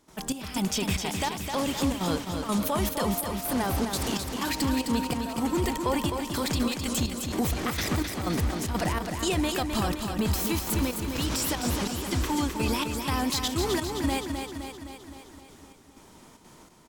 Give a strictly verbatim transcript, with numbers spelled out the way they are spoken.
Die Handcheck Original. Am fünften und sechsten August tauschst du mit hundert original kostümierten Teams auf echtem Sand. Aber auch die Megaparty mit fünfzig Meter Beachsand, Pool, Relax Lounge, Stromlaune.